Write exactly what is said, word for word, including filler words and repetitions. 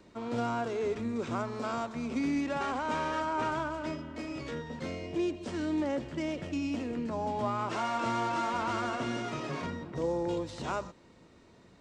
流れる花びら見つめているのはどうしゃ